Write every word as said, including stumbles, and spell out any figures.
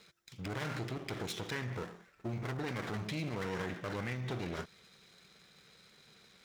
Durante tutto questo tempo, un problema continuo era il pagamento della